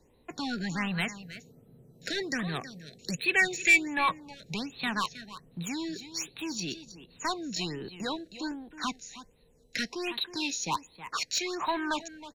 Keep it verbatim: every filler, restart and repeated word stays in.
ありがとうございます。今度の一番線の電車はじゅうしちじさんじゅうよんぷん発各駅停車府中本町